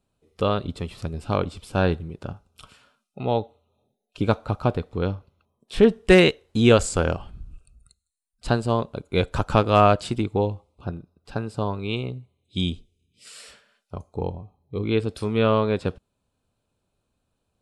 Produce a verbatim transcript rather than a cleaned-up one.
이천십사 년 사월 이십사일입니다. 뭐 기각 각하됐고요. 칠 대 이였어요. 찬성 각하가 칠이고 반, 찬성이 이였고 여기에서 두 명의 재판